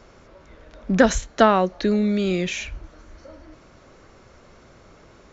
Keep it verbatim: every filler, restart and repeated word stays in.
достал ты умеешь